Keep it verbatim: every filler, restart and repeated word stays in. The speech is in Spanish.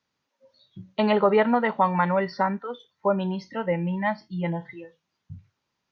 En el gobierno de Juan Manuel Santos fue ministro de Minas y Energía.